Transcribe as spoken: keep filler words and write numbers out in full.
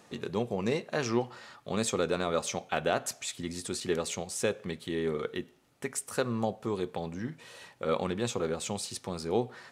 Et donc on est à jour. On est sur la dernière version à date, puisqu'il existe aussi la version sept, mais qui est, euh, est extrêmement peu répandue. Euh, on est bien sur la version six point zéro.